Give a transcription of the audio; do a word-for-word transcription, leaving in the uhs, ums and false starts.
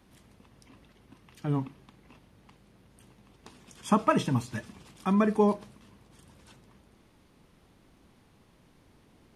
あのさっぱりしてますね。あんまりこ